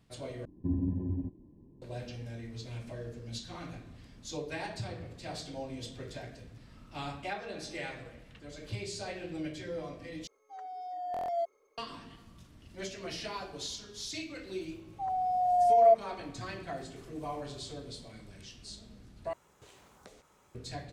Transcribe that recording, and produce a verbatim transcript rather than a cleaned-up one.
That's why you're alleging that he was not fired for misconduct. So that type of testimony is protected. Uh, evidence gathering. There's a case cited in the material on page. Mister Mashad was secretly photocopying time cards to prove hours of service violations. Protected.